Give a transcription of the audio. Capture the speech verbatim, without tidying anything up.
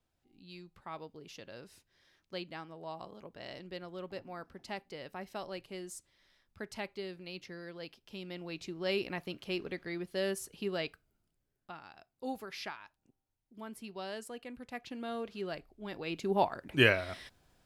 you probably should have laid down the law a little bit and been a little bit more protective. I felt like his protective nature like came in way too late, and I think Kate would agree with this. He like uh overshot once he was like in protection mode. He like went way too hard. Yeah.